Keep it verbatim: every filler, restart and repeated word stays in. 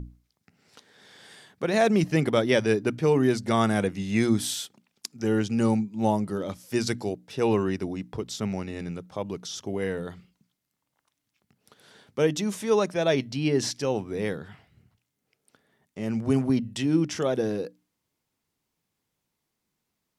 But it had me think about, yeah, the, the pillory has gone out of use. There is no longer a physical pillory that we put someone in in the public square. But I do feel like that idea is still there. And when we do try to